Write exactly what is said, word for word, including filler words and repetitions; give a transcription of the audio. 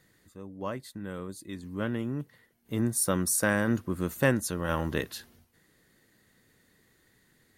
The white nose is running in some sand with a fence around it.